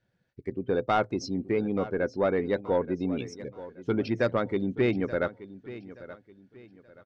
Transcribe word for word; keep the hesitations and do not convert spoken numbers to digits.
e che tutte le parti si impegnino per attuare gli accordi di Minsk. Sollecitato anche l'impegno per